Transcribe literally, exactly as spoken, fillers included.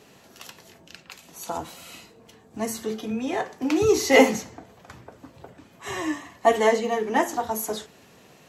صافي نصف الكميه نيشان. هاد العجينه البنات راه خاصها